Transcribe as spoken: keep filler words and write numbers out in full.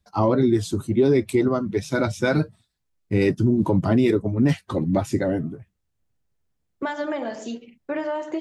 ahora le sugirió de que él va a empezar a hacer, eh, tuvo un compañero, como un escort, básicamente. Más o menos, sí. Pero sabes que